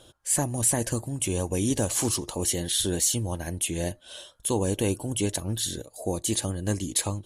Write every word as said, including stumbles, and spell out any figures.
萨默塞特公爵唯一的附属头衔是西摩男爵，作为对公爵长子或继承人的礼称。